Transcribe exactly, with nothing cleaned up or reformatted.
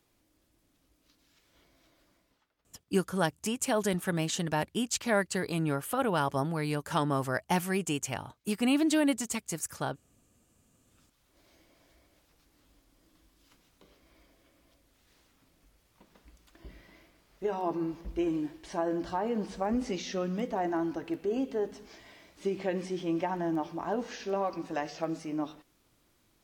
You'll collect detailed information about each character in your photo album where you'll comb over every detail. You can even join a detectives club. Wir haben den Psalm dreiundzwanzig schon miteinander gebetet. Sie können sich ihn gerne noch mal aufschlagen. Vielleicht haben Sie noch